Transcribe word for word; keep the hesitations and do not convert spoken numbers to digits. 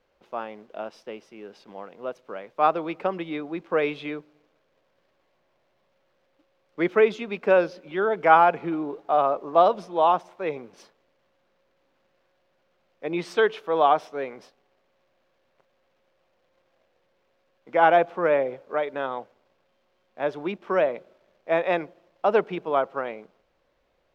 find uh, Stacy this morning. Let's pray. Father, we come to you. We praise you. We praise you because you're a God who uh, loves lost things. And you search for lost things. God, I pray right now, as we pray, and, and other people are praying,